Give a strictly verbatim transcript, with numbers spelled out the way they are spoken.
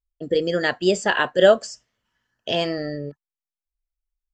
imprimir una pieza aprox en